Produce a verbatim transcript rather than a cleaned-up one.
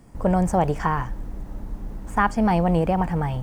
คุณนนท์สวัสดีค่ะทราบใช่ไหมวันนี้เรียกมาทำไม